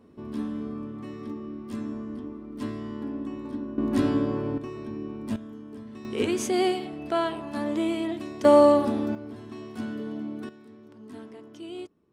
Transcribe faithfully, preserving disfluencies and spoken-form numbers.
Isip ay nalilito.